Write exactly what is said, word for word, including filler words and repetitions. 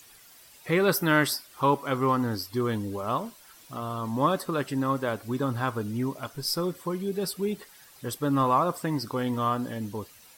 Hey listeners, hope everyone is doing well. Um, wanted to let you know that we don't have a new episode for you this week. There's been a lot of things going on in both